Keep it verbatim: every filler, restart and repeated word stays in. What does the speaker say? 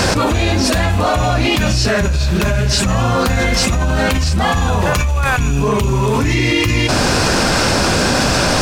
The winds that blow, he just said, let it snow, let it snow, let it snow. Oh, he